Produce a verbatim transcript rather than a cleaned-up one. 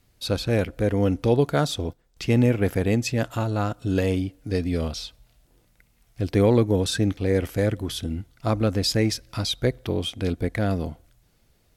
sacer, pero en todo caso tiene referencia a la ley de Dios. El teólogo Sinclair Ferguson habla de seis aspectos del pecado.